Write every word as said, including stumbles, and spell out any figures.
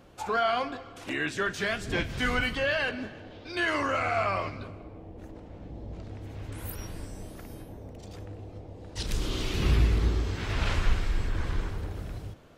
Round, here's your chance to do it again. New round.